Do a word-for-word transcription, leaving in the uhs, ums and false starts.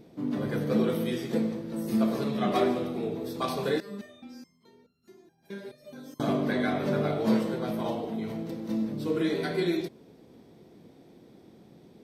Ela que é educadora física, está fazendo um trabalho junto com o Espaço André. Essa pegada pedagógica, vai falar um pouquinho sobre aquele